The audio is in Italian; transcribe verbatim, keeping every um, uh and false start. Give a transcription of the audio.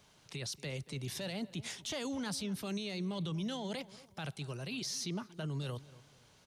aspetti differenti. C'è una sinfonia in modo minore, particolarissima, la numero